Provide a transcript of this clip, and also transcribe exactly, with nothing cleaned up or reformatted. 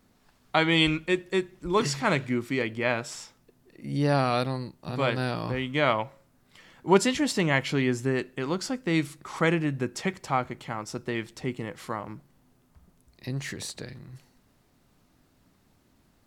I mean, it, it looks kind of goofy, I guess. Yeah, I don't I but don't know. There you go. What's interesting, actually, is that it looks like they've credited the TikTok accounts that they've taken it from. Interesting.